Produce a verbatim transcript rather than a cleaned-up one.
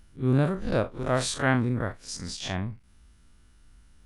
You'll never put up with our scrambling breakfast, Miss Chang.